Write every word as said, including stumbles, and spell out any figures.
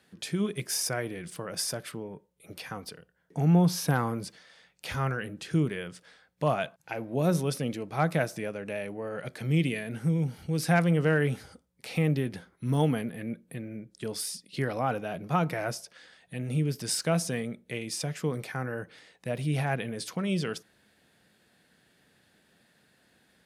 Too excited for a sexual encounter. Almost sounds counterintuitive, but I was listening to a podcast the other day where a comedian who was having a very candid moment, and, and you'll hear a lot of that in podcasts, and he was discussing a sexual encounter that he had in his twenties or